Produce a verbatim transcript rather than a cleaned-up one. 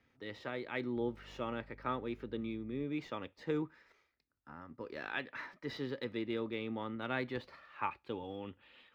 this. I, I love Sonic. I can't wait for the new movie, Sonic two. Um, but yeah, I, this is a video game one that I just had to own.